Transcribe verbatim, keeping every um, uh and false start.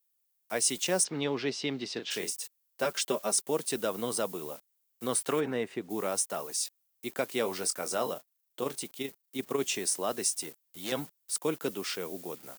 А сейчас мне уже семьдесят шесть, так что о спорте давно забыла. Но стройная фигура осталась. И, как я уже сказала, тортики и прочие сладости ем сколько душе угодно.